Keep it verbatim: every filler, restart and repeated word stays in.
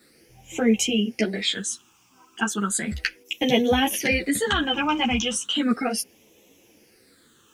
fruity, delicious. That's what I'll say. And then lastly, this is another one that I just came across